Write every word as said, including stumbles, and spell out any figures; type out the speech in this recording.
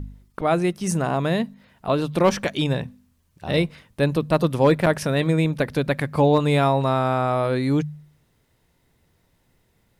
kvázi je ti známe, ale je to troška iné. Hej? Tento, táto dvojka, ak sa nemýlim, tak to je taká koloniálna juž...